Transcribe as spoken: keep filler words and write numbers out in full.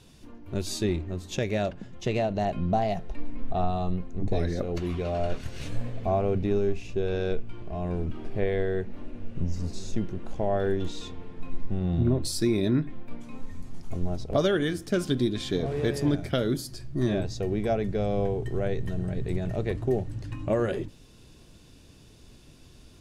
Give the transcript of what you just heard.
Let's see. Let's check out check out that map. Um, okay, oh, so we got auto dealership, auto repair, supercars. Hmm. I'm not seeing. Unless oh, there it is, Tesla dealership. Oh, yeah, it's yeah. on the coast. Yeah. yeah, so we gotta go right and then right again. Okay, cool. All right.